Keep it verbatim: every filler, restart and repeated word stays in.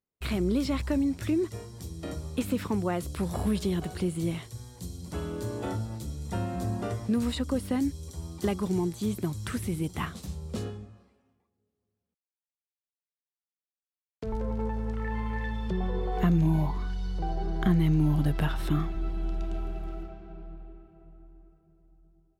crème légère comme une plume et ses framboises pour rougir de plaisir. Nouveau Choco Sun, la gourmandise dans tous ses états. Amour, un amour de parfum.